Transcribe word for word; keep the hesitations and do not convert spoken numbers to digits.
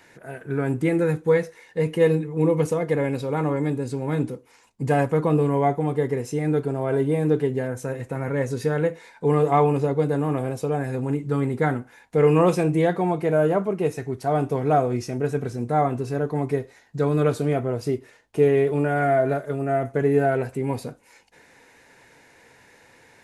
eh, lo entiende después, es que él- uno pensaba que era venezolano, obviamente, en su momento. Ya después cuando uno va como que creciendo, que uno va leyendo, que ya sa- están las redes sociales, uno, ah, uno se da cuenta, no, no es venezolano, es domini- dominicano. Pero uno lo sentía como que era de allá porque se escuchaba en todos lados y siempre se presentaba. Entonces era como que ya uno lo asumía, pero sí, que una, la- una pérdida lastimosa.